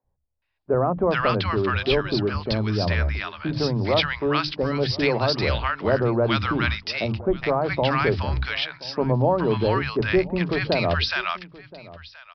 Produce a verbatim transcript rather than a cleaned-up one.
Their outdoor, Their outdoor furniture is built to withstand the elements, featuring rust-proof stainless steel hardware, weather-ready teak, and quick-dry foam, foam cushions. For Memorial, For Memorial Day, get fifteen percent off.